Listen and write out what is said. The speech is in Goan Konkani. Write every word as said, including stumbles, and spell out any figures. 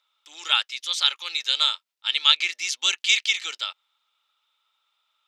तूं रातीचो सारको न्हिदना आनी मागीर दीसभर किरकिर करता.